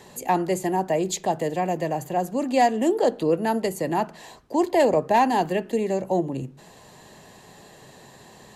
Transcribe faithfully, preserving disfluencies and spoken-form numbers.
Am desenat aici catedrala de la Strasburg, iar lângă turn am desenat Curtea Europeană a Drepturilor Omului.